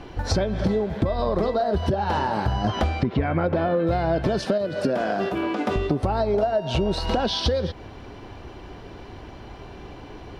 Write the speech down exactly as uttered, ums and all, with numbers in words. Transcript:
Senti un po' Roberta, ti chiama dalla trasferta, tu fai la giusta scelta.